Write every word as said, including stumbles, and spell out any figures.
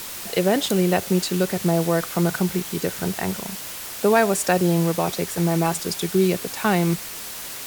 eventually led me to look at my work from a completely different angle. Though I was studying robotics in my master's degree at the time,